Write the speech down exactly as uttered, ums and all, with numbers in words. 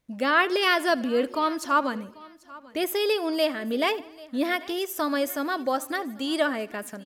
गार्डले आज भिड कम छ भने, त्यसैले उनले हामीलाई यहाँ केही समयसम्म बस्न दिइरहेका छन्।